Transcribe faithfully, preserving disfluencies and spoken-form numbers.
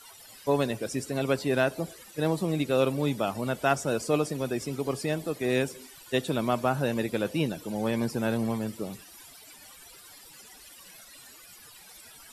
jóvenes que asisten al bachillerato, tenemos un indicador muy bajo, una tasa de solo cincuenta y cinco por ciento, que es, de hecho, la más baja de América Latina, como voy a mencionar en un momento.